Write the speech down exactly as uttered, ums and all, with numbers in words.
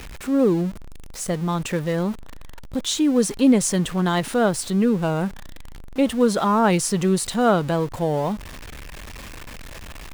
"True," said Montraville, "but she was innocent when I first knew her. It was I seduced her, Belcour."